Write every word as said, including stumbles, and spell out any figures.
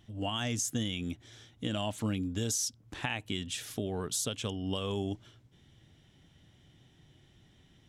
wise thing in offering this package for such a low